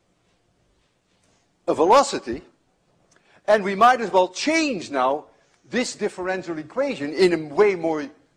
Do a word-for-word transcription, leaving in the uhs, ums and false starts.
a velocity, and we might as well change now this differential equation in a way more